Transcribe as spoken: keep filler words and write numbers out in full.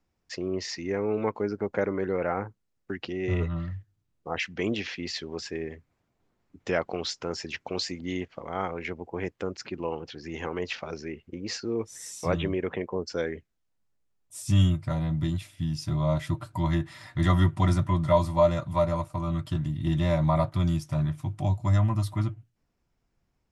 sim, em si é uma coisa que eu quero melhorar, porque Uhum. eu acho bem difícil você ter a constância de conseguir falar, ah, hoje eu vou correr tantos quilômetros e realmente fazer. E isso eu Sim. admiro quem consegue. Sim, cara, é bem difícil. Eu acho que correr. Eu já ouvi, por exemplo, o Drauzio Vare- Varela falando que ele, ele é maratonista, né? Ele falou, porra, correr é uma das coisas